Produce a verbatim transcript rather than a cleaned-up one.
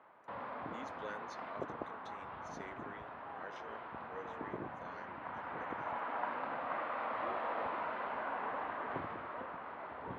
These blends often contain savory marjoram, rosemary, thyme, and oregano.